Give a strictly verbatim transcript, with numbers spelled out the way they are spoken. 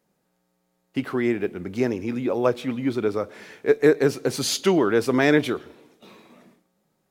He created it in the beginning. He lets you use it as a, as, as a steward, as a manager.